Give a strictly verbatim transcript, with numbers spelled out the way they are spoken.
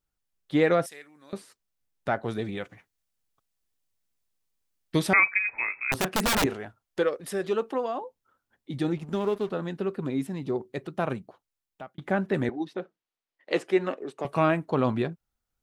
quiero hacer unos tacos de birria. ¿Tú sabes, o sea, qué es la birria? Pero, o sea, yo lo he probado y yo ignoro totalmente lo que me dicen y yo, esto está rico, está picante, me gusta. Es que no, es que acá en Colombia